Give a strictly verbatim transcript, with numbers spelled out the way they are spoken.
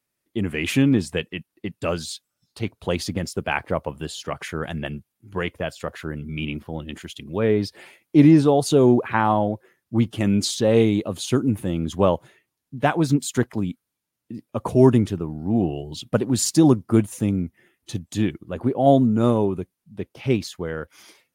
innovation is that it it does take place against the backdrop of this structure and then break that structure in meaningful and interesting ways. It is also how we can say of certain things, well, that wasn't strictly according to the rules, but it was still a good thing to do. Like we all know the the case where